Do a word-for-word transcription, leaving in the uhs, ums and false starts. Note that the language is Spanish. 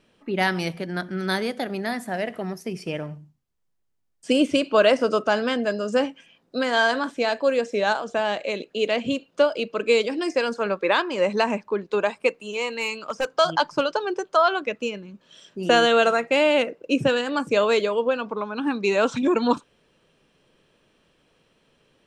Pirámides que no- nadie termina de saber cómo se hicieron. Sí, sí, por eso, totalmente. Entonces, me da demasiada curiosidad, o sea, el ir a Egipto y porque ellos no hicieron solo pirámides, las esculturas que tienen, o sea, todo, Sí, absolutamente todo lo que tienen. O sea, sí. de verdad que, y se ve demasiado bello, bueno, por lo menos en video se ve hermoso.